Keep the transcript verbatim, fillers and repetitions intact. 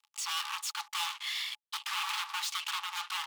スマホを使っていくらでもしていければなと